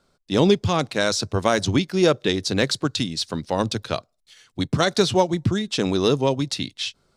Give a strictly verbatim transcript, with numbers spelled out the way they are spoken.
the only podcast that provides weekly updates and expertise from farm to cup. We practice what we preach and we live what we teach.